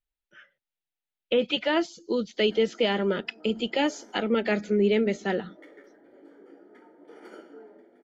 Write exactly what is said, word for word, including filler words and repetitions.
Etikaz huts daitezke armak, etikaz armak hartzen diren bezala.